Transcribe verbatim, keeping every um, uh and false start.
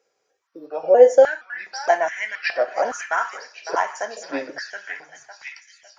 Oberhäuser blieb seiner Heimatstadt Ansbach zeit seines Lebens verbunden.